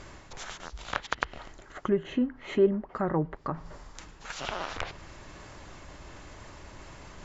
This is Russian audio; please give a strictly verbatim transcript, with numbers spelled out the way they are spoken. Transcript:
включи фильм коробка